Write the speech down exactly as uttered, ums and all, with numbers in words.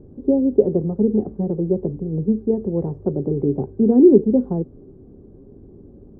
किया है कि अगर मगरिब ने अपना रवैया तब्दील नहीं किया तो वो रास्ता बदल देगा। ईरानी वज़ीर खारिजा